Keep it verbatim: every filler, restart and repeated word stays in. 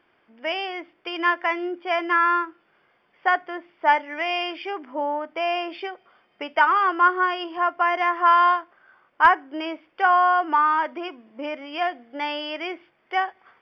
द्वेष्टि न कंचन सतु सर्वेषु भूतेषु पितामह इह परः अग्निष्टोमादिभिर्यज्ञैरिष्ट